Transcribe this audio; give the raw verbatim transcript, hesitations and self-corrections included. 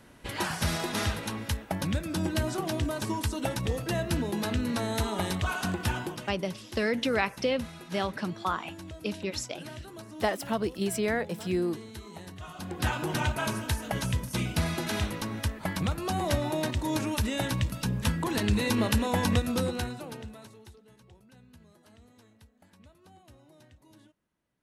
By the third directive, they'll comply if you're safe. That's probably easier if you